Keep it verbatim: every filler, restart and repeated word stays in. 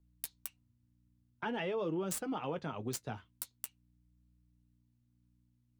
Ana yawan ruwan sama a watan Agusta.